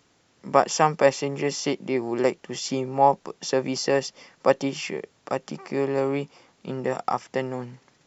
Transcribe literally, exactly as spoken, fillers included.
but some passengers said they would like to see more services particularly in the afternoon